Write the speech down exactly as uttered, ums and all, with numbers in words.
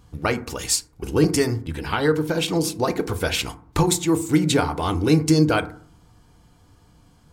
Right place. With LinkedIn, you can hire professionals like a professional. Post your free job on linkedin dot com.